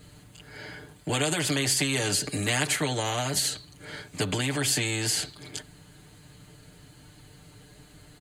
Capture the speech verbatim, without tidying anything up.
What others may see as natural laws, the believer sees